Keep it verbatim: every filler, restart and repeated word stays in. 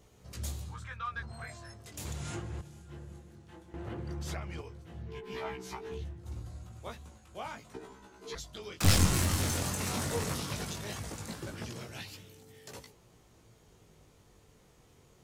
Busquen dónde cubrirse. Samuel, get behind Sammy. What? Why? Just do it. Are you alright?